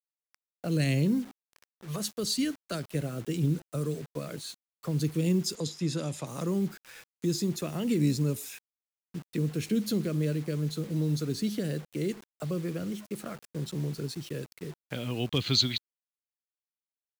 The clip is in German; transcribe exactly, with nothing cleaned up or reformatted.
allein. Was passiert da gerade in Europa als Konsequenz aus dieser Erfahrung? Wir sind zwar angewiesen auf die Unterstützung Amerikas, wenn es um unsere Sicherheit geht, aber wir werden nicht gefragt, wenn es um unsere Sicherheit geht. Ja, Europa versucht